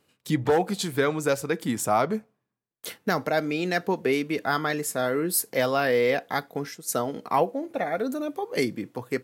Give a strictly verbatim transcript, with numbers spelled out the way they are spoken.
que bom que tivemos essa daqui, sabe? Não, pra mim, Nepo Baby, a Miley Cyrus, ela é a construção ao contrário do Nepo Baby. Porque